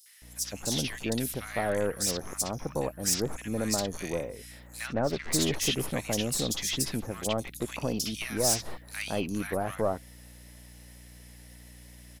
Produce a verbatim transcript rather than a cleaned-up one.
As someone's journey to fire in a responsible and risk-minimized way. Now that serious traditional financial institutions have launched Bitcoin E T Fs, that is. BlackRock